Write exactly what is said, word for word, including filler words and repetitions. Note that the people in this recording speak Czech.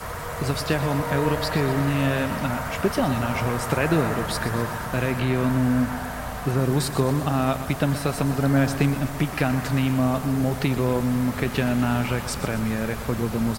So vzťahom Európskej únie a špeciálne nášho stredoeurópskeho regiónu s Ruskom a pýtam sa samozrejme aj s tým pikantným motívom, keď náš ex-premiér chodil do Moskvy.